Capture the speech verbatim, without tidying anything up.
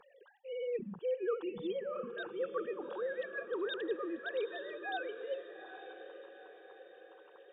¿Qué es lo que quiero? También porque no puede asegurarme con mi pareja legal.